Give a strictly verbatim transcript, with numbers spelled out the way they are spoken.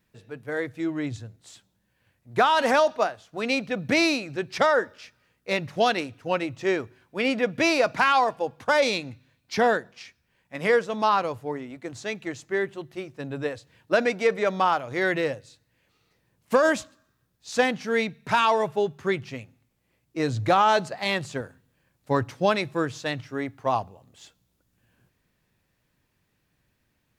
but very few reasons. God help us. We need to be the church in twenty twenty-two. We need to be a powerful, praying church. And here's a motto for you. You can sink your spiritual teeth into this. Let me give you a motto. Here it is. First century powerful preaching is God's answer for twenty-first century problems.